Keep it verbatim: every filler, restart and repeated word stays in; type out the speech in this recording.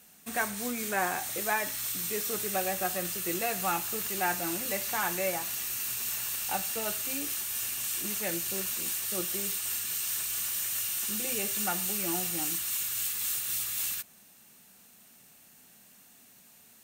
Ka bouille là, et va de sauter bagage ça fait sauter les vents sauter là-dedans, les chaleurs a sorti, il fait sauter, sauter. Oubliez sur ma bouillon viande.